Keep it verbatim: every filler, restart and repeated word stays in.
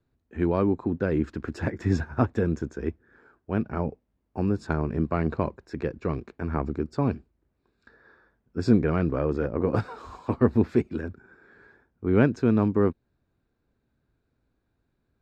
who I will call Dave to protect his identity, went out on the town in Bangkok to get drunk and have a good time. This isn't going to end well, is it? I've got a horrible feeling. We went to a number of